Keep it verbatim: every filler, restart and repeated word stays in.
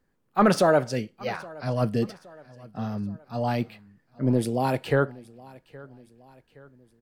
I'm going to start off and say, yeah, I loved it. Um, I like, I mean, there's a lot of character. There's a lot of character. There's a lot of character.